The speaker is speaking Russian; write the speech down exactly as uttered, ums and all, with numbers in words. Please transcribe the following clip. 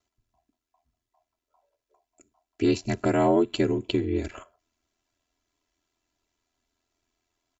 песня караоке руки вверх